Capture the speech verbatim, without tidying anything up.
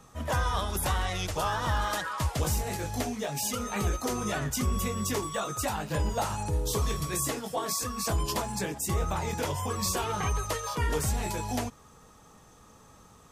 倒栽花。我心爱的姑娘，心爱的姑娘，今天就要嫁人啦！手里捧着鲜花，身上穿着洁白的婚纱。我心爱的姑娘。